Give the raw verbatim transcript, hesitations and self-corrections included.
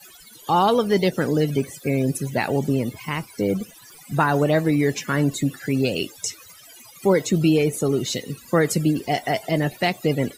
all of the different lived experiences that will be impacted by whatever you're trying to create for it to be a solution, for it to be a, a, an effective and